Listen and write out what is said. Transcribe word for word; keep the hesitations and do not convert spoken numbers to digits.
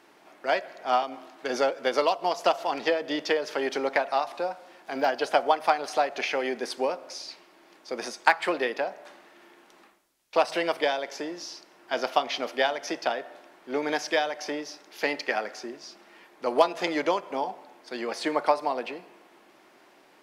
right? Um, there's, a, there's a lot more stuff on here, details for you to look at after. And I just have one final slide to show you this works. So this is actual data. Clustering of galaxies as a function of galaxy type, luminous galaxies, faint galaxies. The one thing you don't know, so you assume a cosmology.